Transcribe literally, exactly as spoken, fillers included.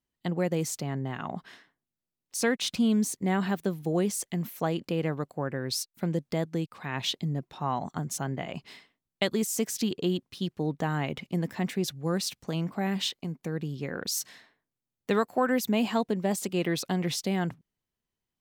and where they stand now. Search teams now have the voice and flight data recorders from the deadly crash in Nepal on Sunday. At least sixty-eight people died in the country's worst plane crash in thirty years. The recorders may help investigators understand